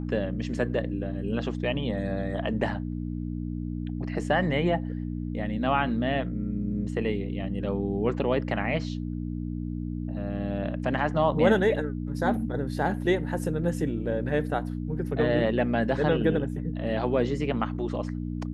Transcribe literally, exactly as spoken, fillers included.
مش مصدق اللي انا شفته يعني قدها، وتحسها ان هي يعني نوعا ما مثاليه. يعني لو والتر وايت كان عايش فانا حاسس ان هو وانا ليه انا مش عارف انا مش عارف ليه حاسس ان انا ناسي النهايه بتاعته. ممكن تفكرني آه لما دخل آه هو جيسي كان محبوس اصلا